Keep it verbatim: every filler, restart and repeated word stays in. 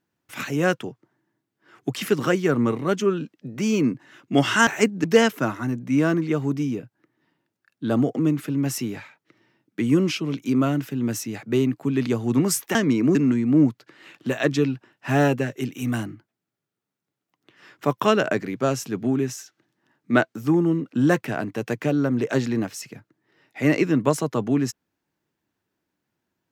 في حياته، وكيف تغير من رجل دين محايد دافع عن الديانة اليهودية لمؤمن في المسيح بينشر الإيمان في المسيح بين كل اليهود، ومستعمي إنه يموت لأجل هذا الإيمان. فقال أغريباس لبولس: مأذون لك أن تتكلم لأجل نفسك. حينئذ بسط بولس